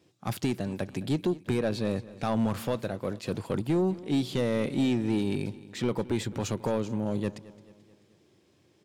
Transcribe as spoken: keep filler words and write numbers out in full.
Αυτή ήταν η τακτική του, πείραζε τα ομορφότερα κορίτσια του χωριού, είχε ήδη ξυλοκοπήσει πόσο κόσμο γιατί